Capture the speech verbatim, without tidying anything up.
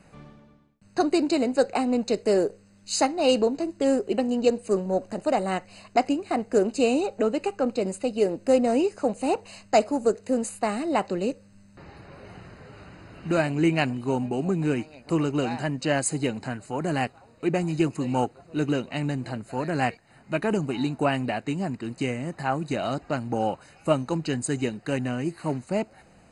Thông tin trên lĩnh vực an ninh trật tự. Sáng nay bốn tháng tư, Ủy ban Nhân dân phường một, thành phố Đà Lạt đã tiến hành cưỡng chế đối với các công trình xây dựng cơi nới không phép tại khu vực thương xá La Tulip. Đoàn liên ngành gồm bốn mươi người thuộc lực lượng thanh tra xây dựng thành phố Đà Lạt, Ủy ban Nhân dân phường một, lực lượng an ninh thành phố Đà Lạt và các đơn vị liên quan đã tiến hành cưỡng chế tháo dỡ toàn bộ phần công trình xây dựng cơi nới không phép